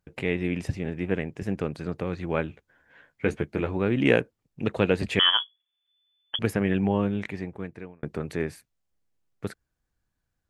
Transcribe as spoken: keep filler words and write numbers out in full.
que hay civilizaciones diferentes, entonces no todo es igual respecto a la jugabilidad, lo cual hace chévere. Pues también el modo en el que se encuentre uno. Entonces, pues